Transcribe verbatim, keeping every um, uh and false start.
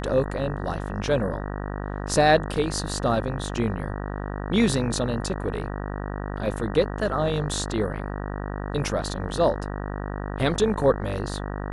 oak and life in general. Sad case of Stuyvesant Junior Musings on antiquity. I forget that I am steering. Interesting result. Hampton Court Maze,